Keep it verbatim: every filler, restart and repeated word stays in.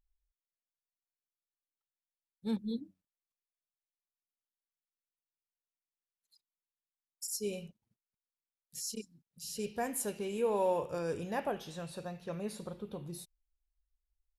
Mh-mh. Sì. Sì, sì, pensa che io eh, in Nepal ci sono stata anch'io, ma io soprattutto ho vissuto